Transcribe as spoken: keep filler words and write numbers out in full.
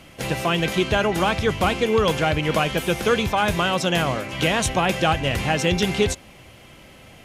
To find the kit that'll rock your bike and world, driving your bike up to thirty-five miles an hour. gas bike dot net has engine kits.